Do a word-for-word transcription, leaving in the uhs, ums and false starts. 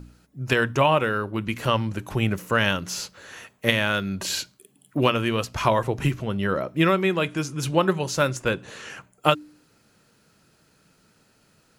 their daughter would become the Queen of France and one of the most powerful people in Europe. You know what I mean? Like this, this wonderful sense that uh,